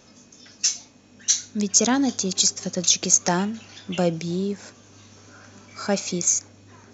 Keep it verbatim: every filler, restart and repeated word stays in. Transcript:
ветеран отечества таджикистан бабиев хафиз